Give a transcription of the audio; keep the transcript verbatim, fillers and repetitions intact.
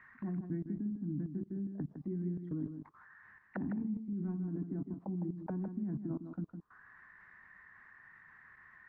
As residents and visitors, a serious risk. The A B C-run Military Performance Quality has lost control.